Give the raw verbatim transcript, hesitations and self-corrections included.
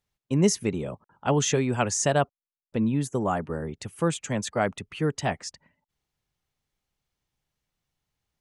In this video, I will show you how to set up and use the library to first transcribe to pure text